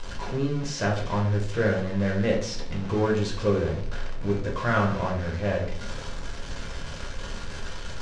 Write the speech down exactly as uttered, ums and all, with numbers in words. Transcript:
Queen sat on her throne in their midst in gorgeous clothing, with the crown on her head.